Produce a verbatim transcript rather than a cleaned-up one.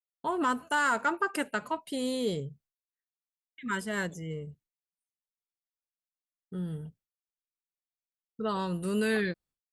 어, 맞다. 깜빡했다. 커피. 커피 마셔야지. 응. 그럼 눈을